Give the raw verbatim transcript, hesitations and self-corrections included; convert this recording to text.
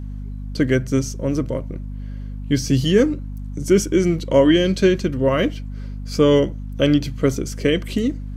to get this on the bottom. You see here, this isn't orientated right, so I need to press the escape key